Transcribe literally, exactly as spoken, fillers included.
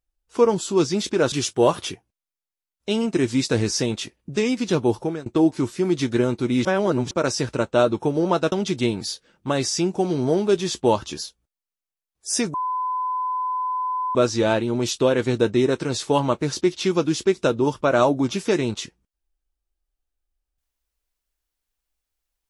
foram suas inspirações de esporte? Em entrevista recente, David Harbour comentou que o filme de Gran Turismo é um anúncio para ser tratado como uma adaptação de games, mas sim como um longa de esportes. Segundo basear em uma história verdadeira transforma a perspectiva do espectador para algo diferente.